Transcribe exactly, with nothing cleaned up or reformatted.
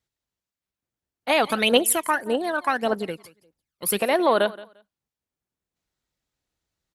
É, eu também nem sei a cara, nem lembro a cara dela direito. Eu sei que ela é loura.